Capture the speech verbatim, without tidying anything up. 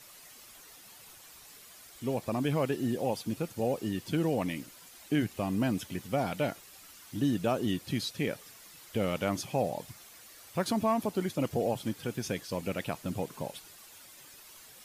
Låtarna vi hörde i avsnittet var i turordning: Utan mänskligt värde, Lida i tysthet, Dödens hav. Tack som fan för att du lyssnade på avsnitt trettiosex av Döda katten podcast.